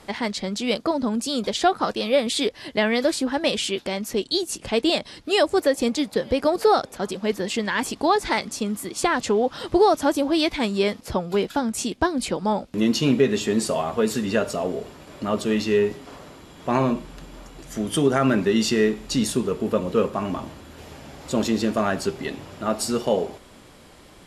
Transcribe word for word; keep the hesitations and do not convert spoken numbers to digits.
和陈志远共同经营的烧烤店认识，两人都喜欢美食，干脆一起开店。女友负责前置准备工作，曹景辉则是拿起锅铲亲自下厨。不过曹景辉也坦言，从未放弃棒球梦。年轻一辈的选手啊，会私底下找我，然后做一些帮他们辅助他们的一些技术的部分，我都有帮忙。重心先放在这边，然后之后